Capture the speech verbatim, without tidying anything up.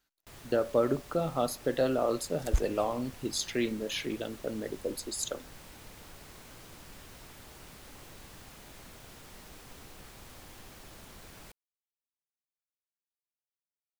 The Padukka Hospital also has a long history in the Sri Lankan medical system.